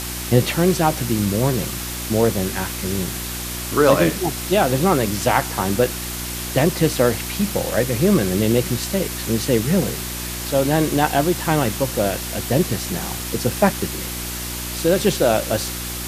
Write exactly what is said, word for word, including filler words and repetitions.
And it turns out to be morning more than afternoon. Really? Like, yeah, there's not an exact time, but dentists are people, right? They're human, and they make mistakes. And you say, really? So then now every time I book a, a dentist now, it's affected me. So that's just a, a